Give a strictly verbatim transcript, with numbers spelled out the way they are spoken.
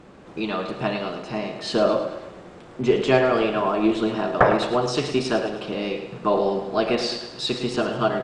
you know, depending on the tank. So generally, you know, I usually have at least one sixty-seven K bulb, like a sixty-seven hundred